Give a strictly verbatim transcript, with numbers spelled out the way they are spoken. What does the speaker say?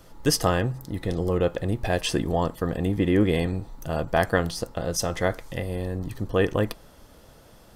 This time, you can load up any patch that you want from any video game uh, background uh, soundtrack, and you can play it like